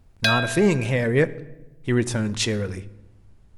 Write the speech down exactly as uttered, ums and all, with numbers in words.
"Not a thing, Harriet," he returned cheerily.